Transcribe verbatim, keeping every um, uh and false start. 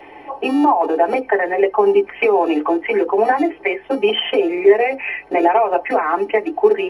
in modo da mettere nelle condizioni il Consiglio Comunale stesso di scegliere nella rosa più ampia di curriculum